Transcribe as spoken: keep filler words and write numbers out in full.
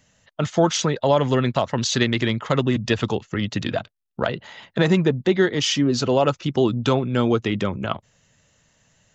Unfortunately, a lot of learning platforms today make it incredibly difficult for you to do that, right? And I think the bigger issue is that a lot of people don't know what they don't know.